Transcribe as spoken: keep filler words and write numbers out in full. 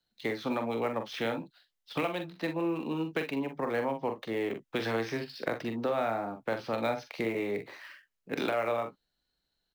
que es una muy buena opción. Solamente tengo un, un pequeño problema porque pues a veces atiendo a personas que la verdad